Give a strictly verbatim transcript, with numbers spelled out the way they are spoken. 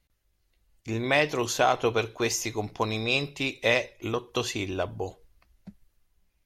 Il metro usato per questi componimenti è l'ottosillabo.